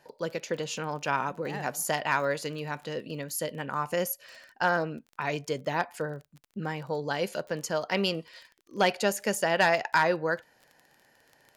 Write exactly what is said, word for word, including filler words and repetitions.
like a traditional job where yeah. you have set hours and you have to, you know, sit in an office. Um, I did that for my whole life up until, I mean, like Jessica said, I, I worked